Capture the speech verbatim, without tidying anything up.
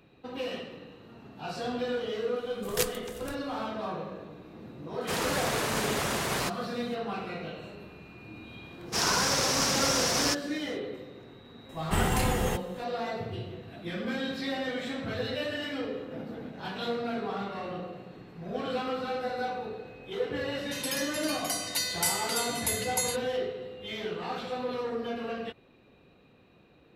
అసెంబ్లీలో ఏ రోజు నోరు ఎప్పుడైనా మహానుభావుడు నోరు ఎప్పుడైనా సమస్యలకే మాట్లాడతారు. మహానుభావుడు ఒక్కలాంటి ఎమ్మెల్సీ అనే విషయం ప్రజలకే తెలియదు. అట్లా ఉన్నాడు మహానుభావుడు. మూడు సంవత్సరాల దాదాపు ఏపీఎస్సీ చైర్మన్ చాలా పెద్ద పదవి ఈ రాష్ట్రంలో ఉన్నటువంటి